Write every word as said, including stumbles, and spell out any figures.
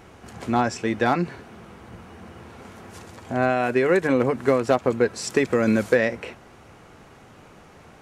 Nicely done. Uh, the original hook goes up a bit steeper in the back,